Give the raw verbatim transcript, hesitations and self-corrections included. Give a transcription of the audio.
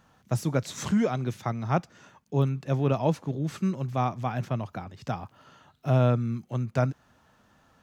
was sogar zu früh angefangen hat. Und er wurde aufgerufen und war, war einfach noch gar nicht da. Ähm, und dann